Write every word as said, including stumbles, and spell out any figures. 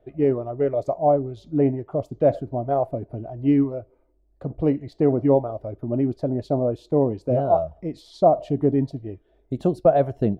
at you, and I realised that I was leaning across the desk with my mouth open, and you were completely still with your mouth open when he was telling us some of those stories. There, yeah. It's such a good interview. He talks about everything